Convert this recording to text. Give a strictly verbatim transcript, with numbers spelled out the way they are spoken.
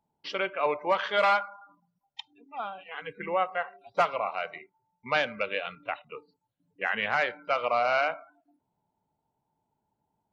تشرك أو توخر، ما يعني في الواقع ثغرة هذه ما ينبغي أن تحدث. يعني هاي الثغرة